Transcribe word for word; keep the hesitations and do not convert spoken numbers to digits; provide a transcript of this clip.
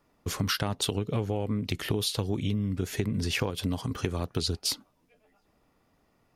vom Staat zurückerworben, die Klosterruinen befinden sich heute noch im Privatbesitz.